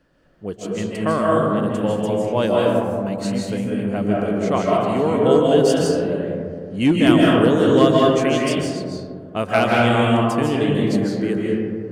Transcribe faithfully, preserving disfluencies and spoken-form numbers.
which in turn, in a twelve-team playoff, makes you think you have a better shot. If you're Ole Miss today, you now really love your chances of having an opportunity next year to be